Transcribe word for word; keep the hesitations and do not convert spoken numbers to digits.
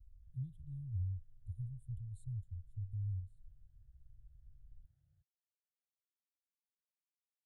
Immediately over him, the heavy foot of a sentry trod the leads.